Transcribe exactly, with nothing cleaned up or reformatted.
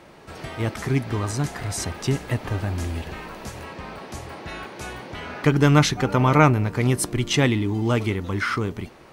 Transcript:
и открыть глаза к красоте этого мира. Когда наши катамараны наконец причалили у лагеря Большое Прекрасное,